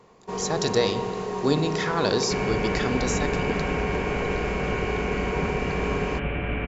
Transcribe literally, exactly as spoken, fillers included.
Saturday, winning colors will become the second.